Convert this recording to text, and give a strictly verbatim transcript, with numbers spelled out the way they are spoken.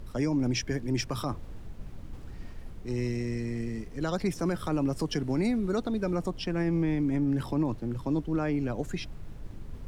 היום למשפחה, אלא רק להסתמך על המלצות של בונים, ולא תמיד המלצות שלהם הן נכונות, הן נכונות אולי לאופי